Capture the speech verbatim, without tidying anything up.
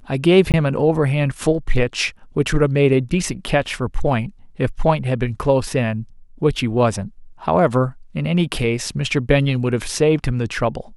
I gave him an overhand full pitch, which would have made a decent catch for Point if Point had been close in, which he wasn't. However, in any case, Mister Benyon would have saved him the trouble.